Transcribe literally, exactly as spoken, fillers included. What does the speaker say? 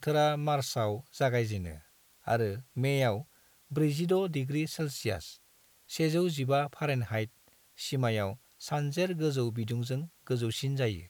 बोथोरा मार्चआव जागायजेनो आरो मेआव ब्रैजिद' डिग्री सेल्सियास (सेजौ जिबा फारेनहाइट) सिमायाव सानजेर गोजौ बिदुंजों गोजौसिन जायो।